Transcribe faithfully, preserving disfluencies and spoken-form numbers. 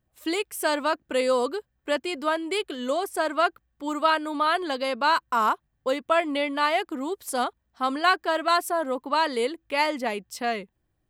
Flick सर्वक प्रयोग प्रतिद्वन्द्वीक लो सर्वक पूर्वानुमान लगयबा आ ओहि पर निर्णायक रूपसँ हमला करबासँ रोकबा लेल कयल जाइत छै।